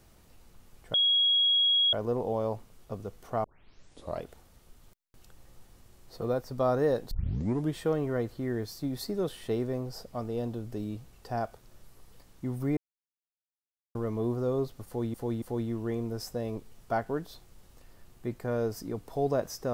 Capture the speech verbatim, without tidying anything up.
Try a little oil of the prop type. So that's about it. What I'll be showing you right here is, so you see those shavings on the end of the tap? You really remove those before you before you before you ream this thing backwards, because you'll pull that stuff